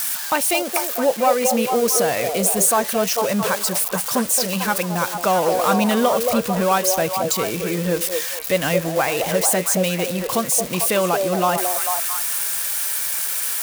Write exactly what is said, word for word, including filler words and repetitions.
I think what worries me also is the psychological impact of, of constantly having that goal. I mean, a lot of people who I've spoken to who have been overweight have said to me that you constantly feel like your life